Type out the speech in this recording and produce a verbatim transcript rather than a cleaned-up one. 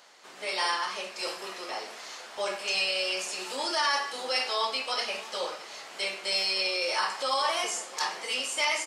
de la gestión cultural, porque sin duda tuve todo tipo de gestor, desde actores, actrices,